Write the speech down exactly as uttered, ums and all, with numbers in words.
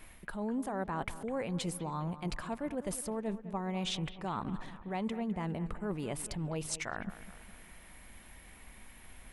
Cones are about four inches long and covered with a sort of varnish and gum, rendering them impervious to moisture.